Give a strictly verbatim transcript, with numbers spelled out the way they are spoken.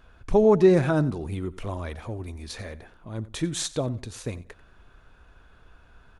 "Poor dear Handel," he replied, holding his head. "I am too stunned to think."